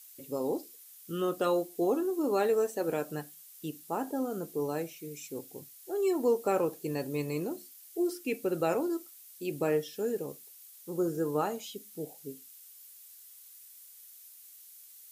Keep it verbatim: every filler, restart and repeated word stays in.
волос, но та упорно вываливалась обратно и падала на пылающую щеку. У нее был короткий надменный нос, узкий подбородок и большой рот, вызывающий пухлый.